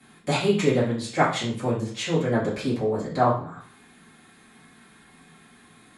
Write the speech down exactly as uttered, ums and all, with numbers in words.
The hatred of instruction for the children of the people was a dogma.